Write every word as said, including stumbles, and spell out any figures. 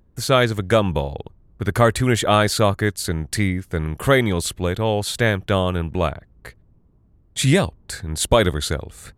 the size of a gumball, with the cartoonish eye sockets and teeth and cranial split all stamped on in black. She yelped in spite of herself,